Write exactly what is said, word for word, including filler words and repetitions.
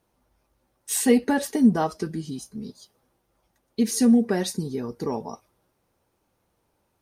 — Сей перстень дав тобі гість мій. І в сьому персні є отрова.